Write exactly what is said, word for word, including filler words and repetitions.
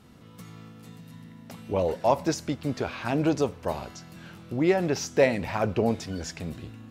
Well, after speaking to hundreds of brides, we understand how daunting this can be.